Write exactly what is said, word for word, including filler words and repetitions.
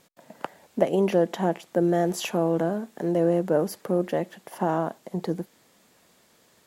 The angel touched the man's shoulder, and they were both projected far into the